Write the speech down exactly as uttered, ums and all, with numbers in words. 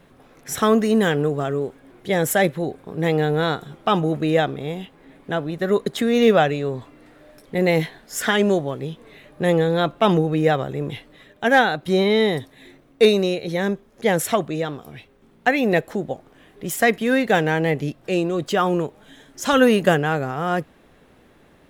ဆောင်းသီးနှံတို့ဘာလို့ပြန်စိုက်ဖို့နိုင်ငံကပံ့ပိုးပေးရမယ်နောက်ပြီးတို့အကျွေးတွေဘာတွေကိုနည်းနည်းဆိုင်ဖို့ပေါ့လေနိုင်ငံကပံ့ပိုးပေးရပါလိမ့်မယ်အဲ့ဒါအပြင်အိမ်တွေအရန်ပြန်ဆောက်ပေးရမှာပဲအဲ့ဒီနှစ်ခုပေါ့ဒီစိုက်ပျိုးရေးကဏ္ဍနဲ့ဒီအိမ်တို့ကျောင်းတို့ဆောက်လို့ရေးကဏ္ဍက